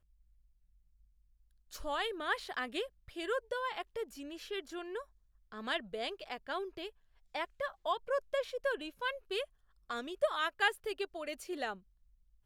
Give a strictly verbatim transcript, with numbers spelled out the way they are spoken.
ছয় মাস আগে ফেরত দেওয়া একটা জিনিসের জন্য আমার ব্যাঙ্ক অ্যাকাউন্টে একটা অপ্রত্যাশিত রিফাণ্ড পেয়ে আমি তো আকাশ থেকে পড়েছিলাম।